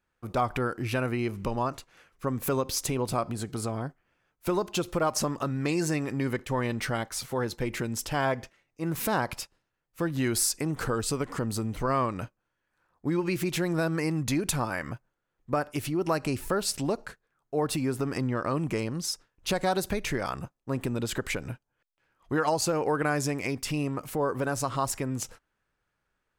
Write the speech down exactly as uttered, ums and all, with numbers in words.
Doctor Genevieve Beaumont from Philip's Tabletop Music Bazaar. Philip just put out some amazing new Victorian tracks for his patrons tagged, in fact, for use in Curse of the Crimson Throne. We will be featuring them in due time, but if you would like a first look or to use them in your own games, check out his Patreon, link in the description. We are also organizing a team for Vanessa Hoskins'